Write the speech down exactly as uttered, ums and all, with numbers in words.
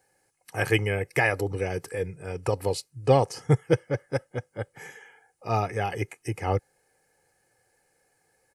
Hij ging uh, keihard onderuit en uh, dat was dat. uh, ja, ik, ik hou...